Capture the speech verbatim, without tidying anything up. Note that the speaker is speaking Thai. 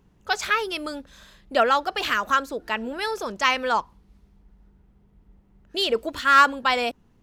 ก็ใช่ไงมึงเดี๋ยวเราก็ไปหาความสุขกันมึงไม่ต้องสนใจมันหรอกนี่เดี๋ยวกูพามึงไปเลย